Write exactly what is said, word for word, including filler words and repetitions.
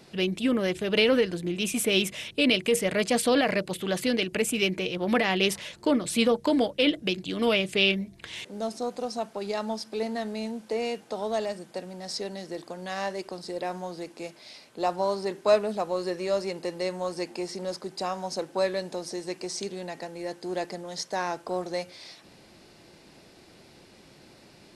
el veintiuno de febrero del dos mil dieciséis, en el que se rechazó la repostulación del presidente Evo Morales, conocido como el veintiuno efe. Nosotros apoyamos plenamente todas las determinaciones del CONADE, consideramos de que la voz del pueblo es la voz de Dios y entendemos de que si no escuchamos al pueblo, entonces de qué sirve una candidatura que no está acorde